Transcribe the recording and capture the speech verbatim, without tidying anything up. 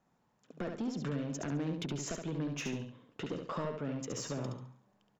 But these brains are meant to be supplementary to the core brains as well.